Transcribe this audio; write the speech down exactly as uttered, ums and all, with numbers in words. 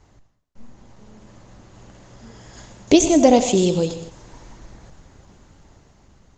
песня дорофеевой